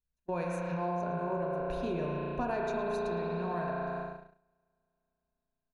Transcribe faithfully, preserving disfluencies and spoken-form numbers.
Voice held a note of appeal, but I chose to ignore it.